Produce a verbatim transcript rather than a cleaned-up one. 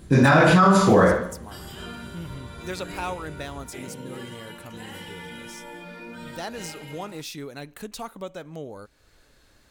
then that accounts for it. Mm-hmm. There's a power imbalance in this millionaire coming in and doing this. That is one issue, and I could talk about that more.